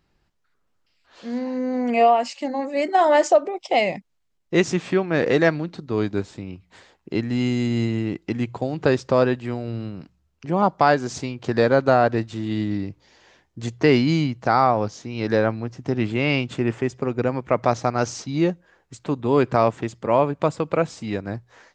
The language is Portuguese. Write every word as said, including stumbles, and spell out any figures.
Hum, eu acho que eu não vi, não. É sobre o quê? Esse filme, ele é muito doido, assim. Ele, ele conta a história de um, de um rapaz, assim, que ele era da área de, de T I e tal, assim. Ele era muito inteligente, ele fez programa para passar na C I A, estudou e tal, fez prova e passou para a C I A, né?